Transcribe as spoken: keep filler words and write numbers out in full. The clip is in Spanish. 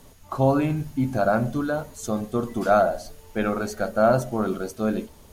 Colin y Tarántula son torturadas, pero rescatadas por el resto del equipo.